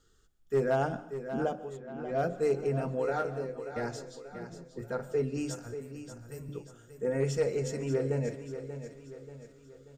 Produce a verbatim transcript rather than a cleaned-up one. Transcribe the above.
te da, te da la posibilidad de enamorarte de lo que haces, de estar feliz, feliz, atento, tener ese, ese nivel de energía.